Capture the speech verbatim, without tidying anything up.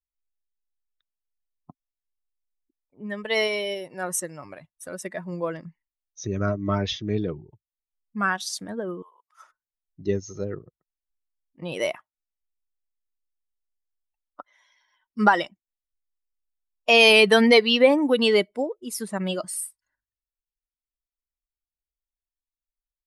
Nombre, no sé el nombre, solo sé que es un golem. Se llama Marshmallow. Marshmallow. Yes, sir. Ni idea. Vale. Eh, ¿Dónde viven Winnie the Pooh y sus amigos?